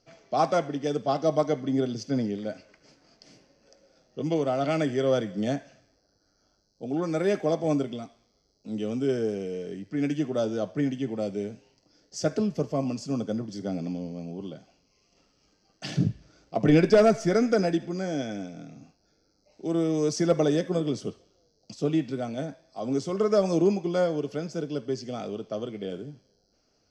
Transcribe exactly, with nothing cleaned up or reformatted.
பார்த்தா பிடிக்காது, பார்க்க பார்க்க அப்படிங்கிற லிஸ்ட்டு நீங்கள் இல்லை. ரொம்ப ஒரு அழகான ஹீரோவாக இருக்கீங்க. உங்களோட நிறைய குழப்பம் வந்திருக்கலாம். இங்கே வந்து இப்படி நடிக்கக்கூடாது, அப்படி நடிக்கக்கூடாது. சட்டில் பெர்ஃபார்மன்ஸ்னு ஒன்று கண்டுபிடிச்சிருக்காங்க நம்ம ஊரில். அப்படி நடித்தாதான் சிறந்த நடிப்புன்னு ஒரு சில பல இயக்குநர்கள் சொல் சொல்லிகிட்டு இருக்காங்க. அவங்க சொல்கிறது அவங்க ரூமுக்குள்ளே ஒரு ஃப்ரெண்ட்ஸ் சர்க்கிளில் பேசிக்கலாம், அது ஒரு தவறு கிடையாது.